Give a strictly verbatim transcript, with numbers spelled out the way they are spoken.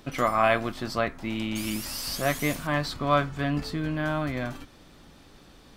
Central High, which is like the second high school I've been to now, yeah.